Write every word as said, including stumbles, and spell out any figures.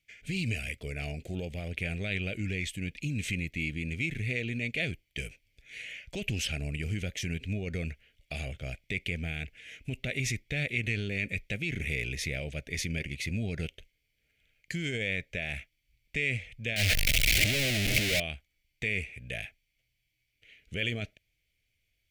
Viime aikoina on kulovalkean lailla yleistynyt infinitiivin virheellinen käyttö. Kotushan on jo hyväksynyt muodon alkaa tekemään, mutta esittää edelleen, että virheellisiä ovat esimerkiksi muodot kyetä, tehdä, joutua, tehdä. Velimat,